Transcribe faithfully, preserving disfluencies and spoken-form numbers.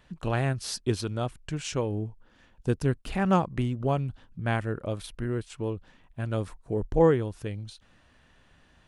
glance is enough to show that there cannot be one matter of spiritual and of corporeal things,